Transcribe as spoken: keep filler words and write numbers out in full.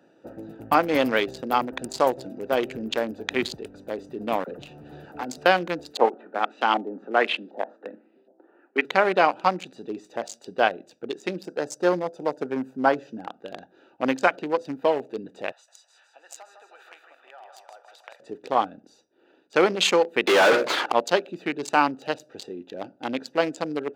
I'm Ian Rees and I'm a consultant with Adrian James Acoustics based in Norwich, and today I'm going to talk to you about sound insulation testing. We've carried out hundreds of these tests to date, but it seems that there's still not a lot of information out there on exactly what's involved in the tests, and it's something that we're frequently asked by prospective clients. So in this short video, I'll take you through the sound test procedure and explain some of the